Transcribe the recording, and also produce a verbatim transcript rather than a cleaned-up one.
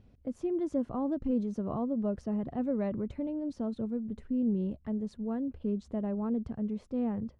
It seemed as if all the pages of all the books I had ever read were turning themselves over between me and this one page that I wanted to understand.